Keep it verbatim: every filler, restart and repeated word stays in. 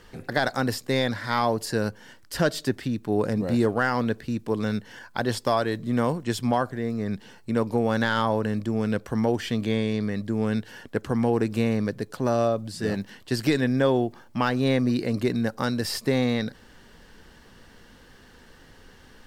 I got to understand how to touch the people and right. be around the people. And I just started, you know, just marketing and, you know, going out and doing the promotion game and doing the promoter game at the clubs yeah. and just getting to know Miami and getting to understand